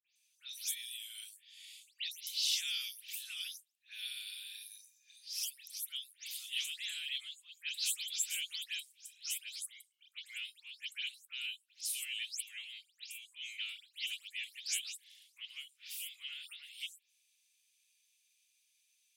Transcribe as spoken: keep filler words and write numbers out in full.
så är det ju ett jävla eh, dokument. Ja, det är det. Men dessutom, förutom det samtidsdokument och det berättar sorglig historia om två unga killar på deltid. Man har fångarna, han har hittat